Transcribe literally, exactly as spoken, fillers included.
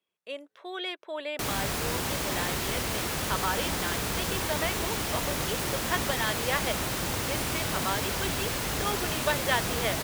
इन फूले-फूले बाजुओं की मुलायमियत ने हमारे नाचने के समय को बहुत ही सुखद बना दिया है, जिससे हमारी खुशी दोगुनी बढ़ जाती है।